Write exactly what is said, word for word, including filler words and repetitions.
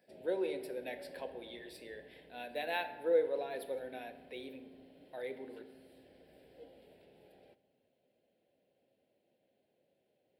really into the next couple years here. Uh, then that really relies whether or not they even are able to